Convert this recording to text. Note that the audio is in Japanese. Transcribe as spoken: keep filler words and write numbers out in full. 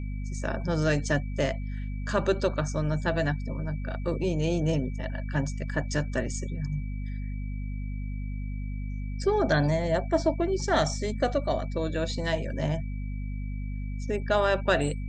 さ、覗いちゃって、株とかそんな食べなくてもなんか、ういいね、いいね、みたいな感じで買っちゃったりするよね。そうだね。やっぱそこにさ、スイカとかは登場しないよね。スイカはやっぱり